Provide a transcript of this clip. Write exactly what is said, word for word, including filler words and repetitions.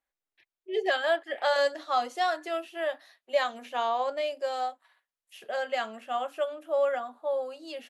是想要吃嗯，好像就是两勺那个是呃两勺生抽，然后一